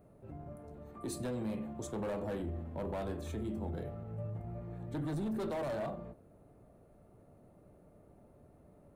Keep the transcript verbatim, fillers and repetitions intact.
इस जंग में उसका बड़ा भाई और वालिद शहीद हो गए। जब यजीद का दौर आया